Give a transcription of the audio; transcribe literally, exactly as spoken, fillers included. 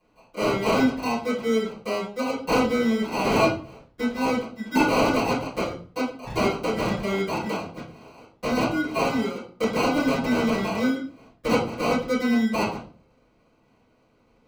and one officer of that government house because he got After Congress, the government